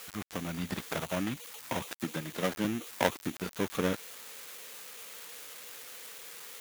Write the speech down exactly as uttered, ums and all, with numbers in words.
zona anhídrid carbònic, òxid de nitrogen, òxid de sofre,